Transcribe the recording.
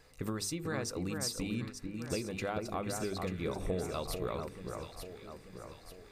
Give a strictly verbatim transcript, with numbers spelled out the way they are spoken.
If a receiver has elite speed, late in the draft, obviously there's going to be a hole elsewhere.